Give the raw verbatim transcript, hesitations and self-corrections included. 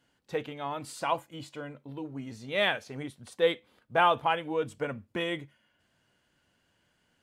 taking on Southeastern Louisiana. Sam Houston State. Ballard Piney Woods been a big